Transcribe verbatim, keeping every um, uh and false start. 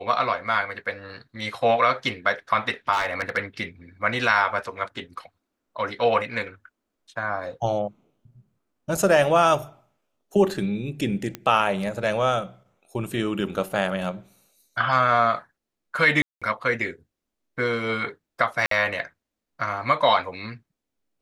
ผมว่าอร่อยมากมันจะเป็นมีโค้กแล้วกลิ่นใบตอนติดปลายเนี่ยมันจะเป็นกลิ่นวานิลลาผสมกับกลิ่นของโอริโอนิดนึงใช่อ๋องั้นแสดงว่าพูดถึงกลิ่นติดปลายอย่างเงี้ยแสดงว่าคุณฟิลดื่มกาแฟไหมครับอ่าเคยดื่มครับเคยดื่มคือกาแฟเนี่ยอ่าเมื่อก่อนผม